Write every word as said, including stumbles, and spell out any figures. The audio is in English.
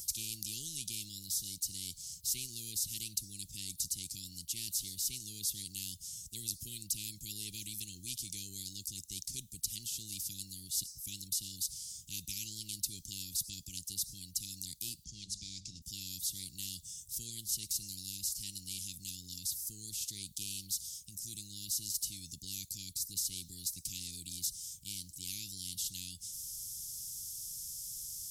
game, the only game on the slate today. Saint Louis heading to Winnipeg to take on the Jets here. Saint Louis right now, there was a point in time, probably about even a week ago, where it looked like they could potentially find their find themselves uh, battling into a playoff spot, but at this point in time, they're eight points back in the playoffs right now, four and six in their last ten, and they have now lost four straight games, including losses to the Blackhawks, the Sabres, the Coyotes, and the Avalanche. Now,